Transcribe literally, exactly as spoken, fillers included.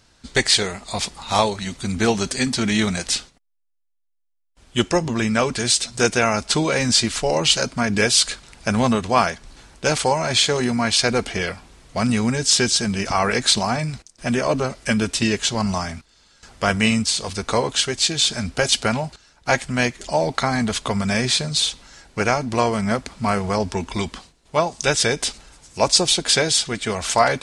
picture of how you can build it into the unit. You probably noticed that there are two A N S I fours at my desk and wondered why. Therefore I show you my setup here. One unit sits in the R X line and the other in the T X one line. By means of the coax switches and patch panel I can make all kind of combinations without blowing up my Wellbrook loop. Well, that's it. Lots of success with your Fired